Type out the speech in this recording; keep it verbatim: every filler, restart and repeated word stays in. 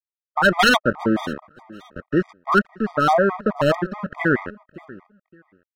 I'm not a person, but this first desire to the heart is superior.